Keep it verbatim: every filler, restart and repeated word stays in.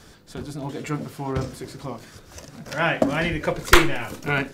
so it doesn't all get drunk before um, six o'clock. Right, well I need a cup of tea now. All right.